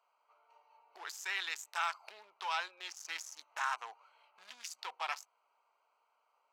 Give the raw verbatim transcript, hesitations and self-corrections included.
Pues él está junto al necesitado, listo para